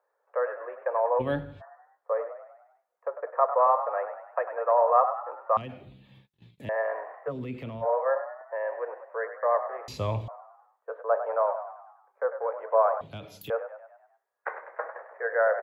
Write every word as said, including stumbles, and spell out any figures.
started leaking all over. So I took the cup off and I tightened it all up inside, and still leaking all over and wouldn't spray properly. So just let you know, be careful what you buy. That's just pure garbage.